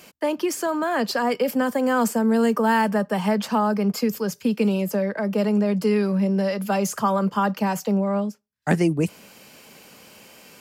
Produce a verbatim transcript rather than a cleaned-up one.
Thank you so much. I, if nothing else, I'm really glad that the hedgehog and toothless Pekingese are, are getting their due in the advice column podcasting world. Are they with